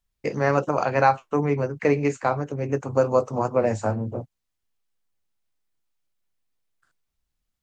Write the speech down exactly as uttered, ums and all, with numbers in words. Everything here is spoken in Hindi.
मैं मतलब अगर आप लोग मेरी मदद करेंगे इस काम में तो मेरे लिए तो बहुत बहुत बहुत बड़ा एहसान होगा।